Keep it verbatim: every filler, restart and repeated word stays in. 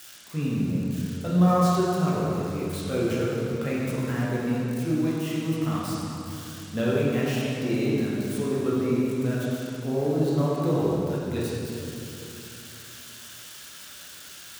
Queenie had mastered thoroughly the exposure of the painful agony through which she was passing, knowing as she did and fully believed that all is not gold that glitters.